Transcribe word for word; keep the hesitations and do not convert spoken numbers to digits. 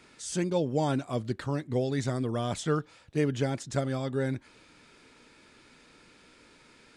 single one of the current goalies on the roster. David Johnson, Tommy Ahlgren,